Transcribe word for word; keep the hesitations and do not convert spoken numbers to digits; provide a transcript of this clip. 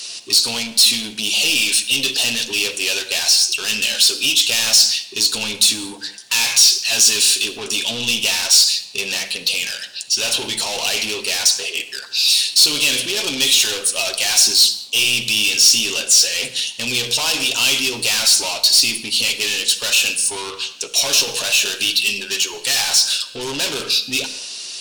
is going to behave independently of the other gases that are in there. So each gas is going to act as if it were the only gas in that container. So that's what we call ideal gas behavior. So again, if we have a mixture of uh, gases A, B, and C, let's say, and we apply the ideal gas law to see if we can't get an expression for the partial pressure of each individual gas, well, remember, the